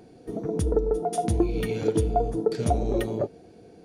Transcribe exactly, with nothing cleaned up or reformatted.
やるか